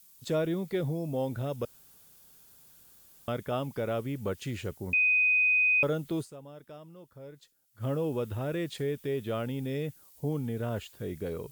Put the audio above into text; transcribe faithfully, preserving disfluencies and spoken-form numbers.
વિચાર્યું કે હું મોંઘા સમારકામ કરાવી બચી શકું, પરંતુ સમારકામનો ખર્ચ ઘણો વધારે છે તે જાણીને હું નિરાશ થઈ ગયો.